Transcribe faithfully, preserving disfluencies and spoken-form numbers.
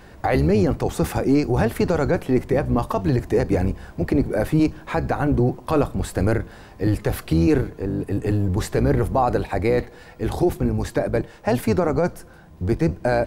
علميا توصفها ايه؟ وهل في درجات للاكتئاب ما قبل الاكتئاب؟ يعني ممكن يبقى في حد عنده قلق مستمر، التفكير المستمر في بعض الحاجات، الخوف من المستقبل، هل في درجات بتبقى